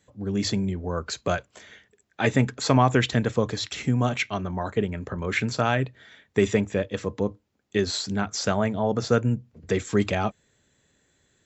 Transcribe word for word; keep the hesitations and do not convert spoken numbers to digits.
releasing new works, but I think some authors tend to focus too much on the marketing and promotion side. They think that if a book is not selling all of a sudden, they freak out.